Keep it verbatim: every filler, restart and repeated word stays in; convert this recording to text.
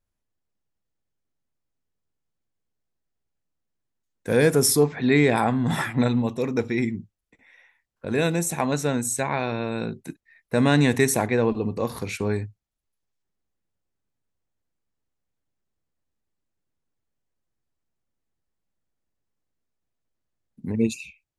تلاتة الصبح ليه يا عم؟ احنا المطار ده فين؟ خلينا نصحى مثلا الساعة ت- تمانية تسعة كده، ولا متأخر شوية؟ ماشي.